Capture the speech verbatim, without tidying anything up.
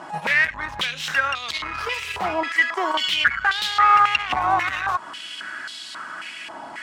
very special. You seem to do it fine.